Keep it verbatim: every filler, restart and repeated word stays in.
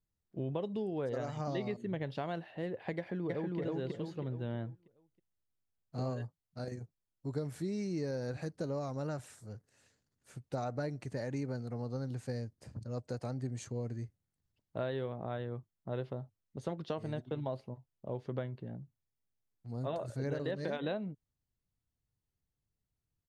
وبرضه يعني بصراحة. ليجاسي ما كانش عمل حل... حاجه حلوه قوي كده زي سوسرا من زمان. اه ايوه. وكان في آه، الحتة اللي هو عملها في في بتاع بنك تقريبا رمضان اللي فات، اللي هو بتاعت عندي مشوار دي. ايوه ايوه عارفها، بس انا ما كنتش عارف ان هي هي في دي. فيلم اصلا او في بنك يعني. ما انت كنت اه ده فاكرها اللي هي في اغنية. اعلان.